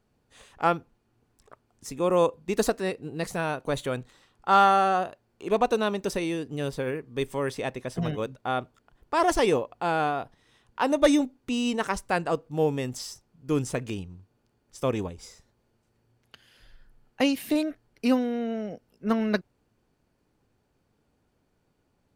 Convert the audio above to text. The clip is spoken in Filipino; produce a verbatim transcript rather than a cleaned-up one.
Um, siguro, dito sa t- next na question, uh, ibabato namin to sa iyo, nyo, sir, before si Ate Ka sumagot. Uh, para sa'yo, uh, ano ba yung pinaka-standout moments dun sa game, story-wise? I think, yung, nung nag